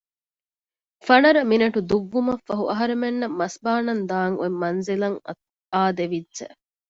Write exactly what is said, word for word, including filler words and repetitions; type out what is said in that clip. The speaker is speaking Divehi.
ފަނަރަ މިނެޓު ދުއްވުމަށް ފަހު އަހަރެމެންނަށް މަސްބާނަން ދާން އޮތް މަންޒިލަށް އާދެވިއްޖެ